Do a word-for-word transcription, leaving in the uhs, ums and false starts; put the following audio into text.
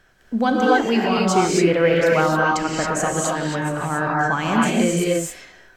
One thing that we want to reiterate as well when we talk about this all the time with our clients is